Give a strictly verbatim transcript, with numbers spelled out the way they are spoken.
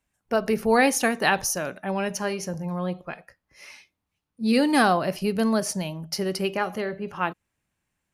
But before I start the episode, I want to tell you something really quick. You know, if you've been listening to the Takeout Therapy podcast